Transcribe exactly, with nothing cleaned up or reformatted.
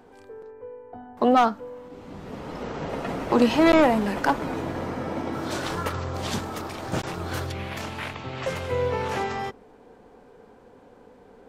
엄마, 우리 해외여행 갈까?